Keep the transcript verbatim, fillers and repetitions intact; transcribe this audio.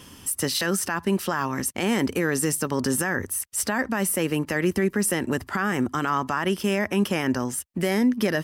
to show-stopping flowers and irresistible desserts. Start by saving thirty-three percent with Prime on all body care and candles. Then get a